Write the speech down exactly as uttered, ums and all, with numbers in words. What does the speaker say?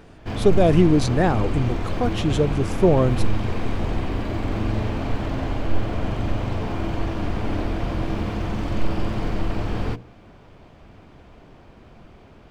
so that he was now in the clutches of the thorns.